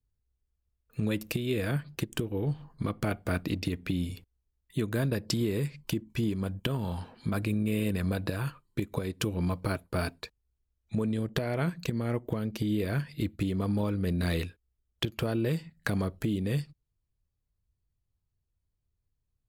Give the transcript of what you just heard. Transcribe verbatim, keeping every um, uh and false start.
Ngwec ki yeya ki tuko mapatpat idye pii. Uganda tye ki pii madongo ma gingene mada pi kwai tuko mapatpat. Muni otara gimaro kwang ki yeya i pii mamol me Nile, tutwalle ka ma piine